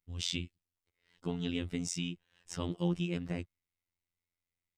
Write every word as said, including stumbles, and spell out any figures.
模式。供应链分析，从 O D M 代